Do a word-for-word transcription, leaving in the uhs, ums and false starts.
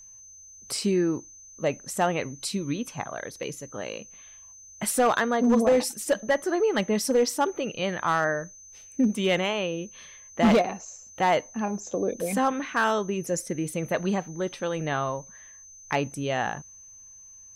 to like selling it to retailers, basically. So I'm like, well, what? there's so that's what I mean. Like, there's so there's something in our D N A that yes, that absolutely somehow leads us to these things that we have literally no idea.